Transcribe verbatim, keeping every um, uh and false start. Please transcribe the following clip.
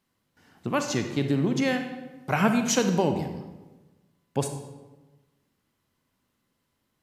Zobaczcie, kiedy ludzie prawi przed Bogiem